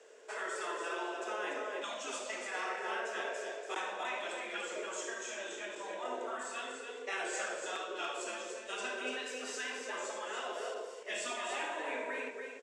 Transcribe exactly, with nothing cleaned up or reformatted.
ourselves that all the time. Don't just take it out of context. By the way, just because a prescription is good for one person at a certain dosage doesn't mean it's the same for someone else. And so whenever we read